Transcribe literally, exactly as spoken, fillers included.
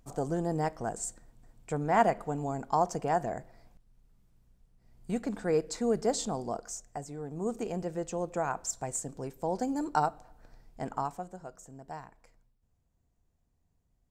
the Luna necklace, dramatic when worn all together. You can create two additional looks as you remove the individual drops by simply folding them up and off of the hooks in the back.